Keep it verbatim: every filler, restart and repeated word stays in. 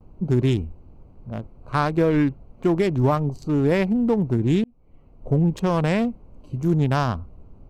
들이, 그러니까 가결 쪽의 뉘앙스의 행동들이 공천의 기준이나